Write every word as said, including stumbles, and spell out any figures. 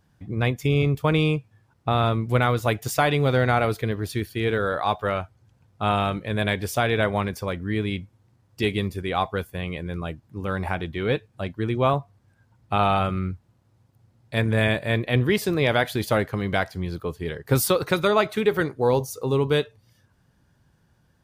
nineteen, twenty, um, when I was like deciding whether or not I was going to pursue theater or opera. Um, and then I decided I wanted to like really dig into the opera thing and then like learn how to do it like really well. Um, and then, and, and recently I've actually started coming back to musical theater cause so, cause they're like two different worlds a little bit.